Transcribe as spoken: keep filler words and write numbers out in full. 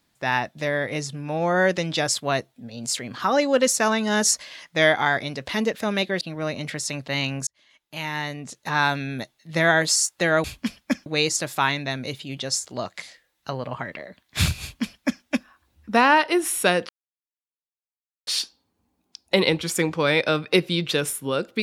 that there is more than just what mainstream Hollywood is selling us. There are independent filmmakers doing really interesting things. And um, there are there are ways to find them if you just look a little harder. That is such an interesting point of if you just look.